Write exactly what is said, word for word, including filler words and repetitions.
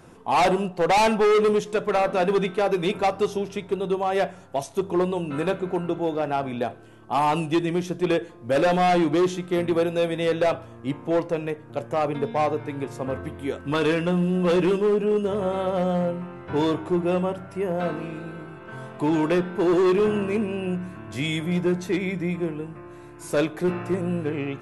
ആരും തൊടാൻ പോലും ഇഷ്ടപ്പെടാത്ത, അനുവദിക്കാതെ നീ കാത്തു സൂക്ഷിക്കുന്നതുമായ വസ്തുക്കളൊന്നും നിനക്ക് കൊണ്ടുപോകാനാവില്ല. ആ അന്ത്യനിമിഷത്തില് ബലമായി ഉപേക്ഷിക്കേണ്ടി വരുന്നവനെയെല്ലാം ഇപ്പോൾ തന്നെ കർത്താവിന്റെ പാദത്തെങ്കിൽ സമർപ്പിക്കുക. മരണം വരുമൊരു നാൾ ഓർക്കുക മർത്യാനി, കൂടെ പോരും നിൻ ജീവിത ചെയ്തികളും സൽകൃത്യങ്ങൾ